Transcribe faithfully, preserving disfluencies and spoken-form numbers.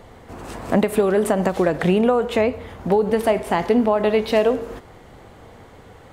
అంటే ఫ్లోరల్స్ అంతా కూడా గ్రీన్లో వచ్చాయి. Both the side satin border ఇచ్చారు.